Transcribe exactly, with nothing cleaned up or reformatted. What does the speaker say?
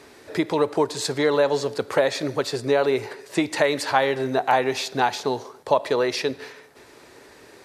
People reported severe levels of depression, which is nearly three times higher than the Irish national population.